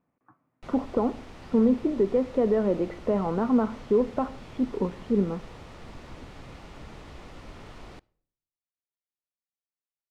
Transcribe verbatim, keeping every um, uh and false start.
Pourtant, son équipe de cascadeurs et d'experts en arts martiaux participe au film.